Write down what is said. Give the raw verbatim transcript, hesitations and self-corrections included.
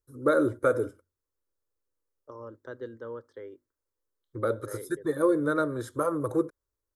بقى البادل. اه البادل دوت رايق. بقت رايق بتبسطني جدا. قوي ان انا مش بعمل مجهود